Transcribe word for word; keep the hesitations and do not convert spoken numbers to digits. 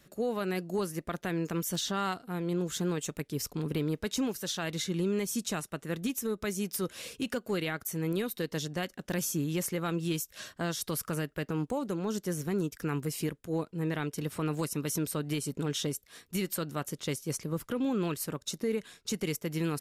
кованной Госдепартаментом США минувшей ночью по киевскому времени. Почему в США решили именно сейчас подтвердить свою позицию и какой реакции на нее стоит ожидать от России? Если вам есть что сказать по этому поводу, можете звонить к нам в эфир по номерам телефона восемь восемьсот десять ноль шесть девятьсот двадцать шесть, если вы в Крыму, ноль сорок четыре четыреста девяносто